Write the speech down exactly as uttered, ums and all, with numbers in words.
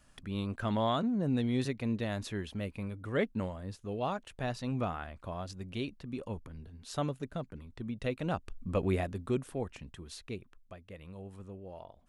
being come on, and the music and dancers making a great noise, the watch passing by caused the gate to be opened and some of the company to be taken up, but we had the good fortune to escape by getting over the wall.